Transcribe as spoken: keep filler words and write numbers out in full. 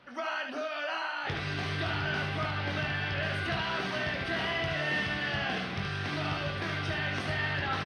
Riding Hood, I got a problem and it's complicated. Going through changes and I'm